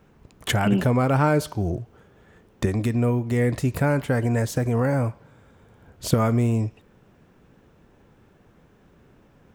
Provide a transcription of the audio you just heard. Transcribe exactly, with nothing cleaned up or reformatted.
Tried mm. to come out of high school. Didn't get no guaranteed contract in that second round. So, I mean,